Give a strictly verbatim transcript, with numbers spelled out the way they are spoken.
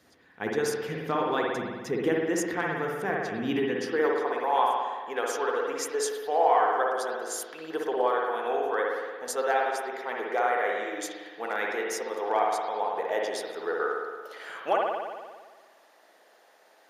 I just felt like to, to get this kind of effect, you needed a trail coming off, you know, sort of at least this far to represent the speed of the water going over it. And so that was the kind of guide I used when I did some of the rocks along the edges of the river. One